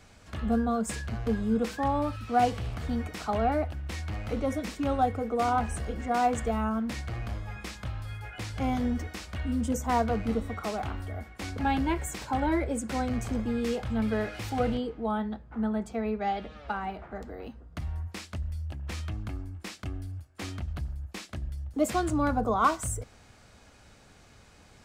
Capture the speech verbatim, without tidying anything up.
the most beautiful bright pink color. It doesn't feel like a gloss, it dries down, and you just have a beautiful color after. My next color is going to be number forty-one, Military Red by Burberry. This one's more of a gloss.